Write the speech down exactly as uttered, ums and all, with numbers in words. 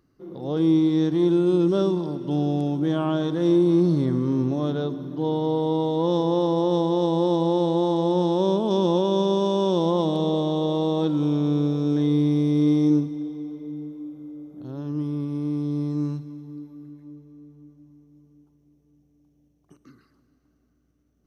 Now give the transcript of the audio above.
غير المغضوب عليهم ولا الضالين آمين.